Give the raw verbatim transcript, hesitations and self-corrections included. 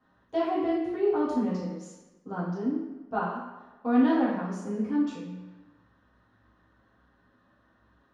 There had been three alternatives: London, Bath, or another house in the country.